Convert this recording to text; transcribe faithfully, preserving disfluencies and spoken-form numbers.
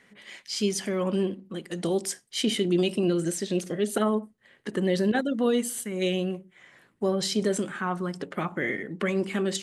She's her own like adult. She should be making those decisions for herself. But then there's another voice saying, well, she doesn't have like the proper brain chemistry